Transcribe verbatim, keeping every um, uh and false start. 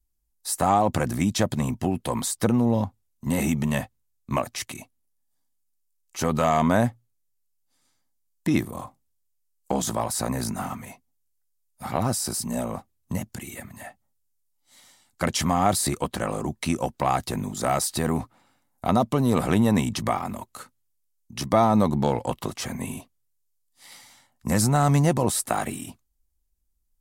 Stál pred výčapným pultom strnulo, nehybne, mlčky. Čo dáme? Pivo, ozval sa neznámy. Hlas znel nepríjemne. Krčmár si otrel ruky o plátenú zásteru a naplnil hlinený džbánok. Džbánok bol otlčený. Neznámy nebol starý.